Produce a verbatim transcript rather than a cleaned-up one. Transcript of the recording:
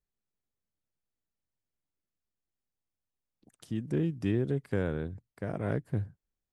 Que doideira, cara. Caraca.